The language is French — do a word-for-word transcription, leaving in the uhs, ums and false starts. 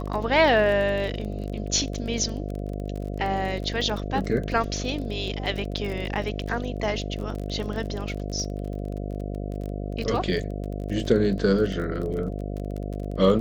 En vrai, euh, une, une petite maison, euh, tu vois, genre pas Ok. plein pied, mais avec, euh, avec un étage, tu vois. J'aimerais bien, je pense. Et toi? Ok. Juste un étage. euh, Ah